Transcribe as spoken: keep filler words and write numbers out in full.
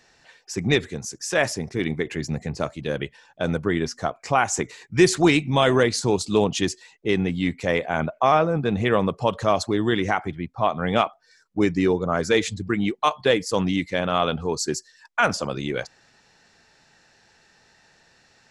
Significant success, including victories in the Kentucky Derby and the Breeders' Cup Classic. This week, My Racehorse launches in the U K and Ireland. And here on the podcast, we're really happy to be partnering up with the organisation to bring you updates on the U K and Ireland horses and some of the U S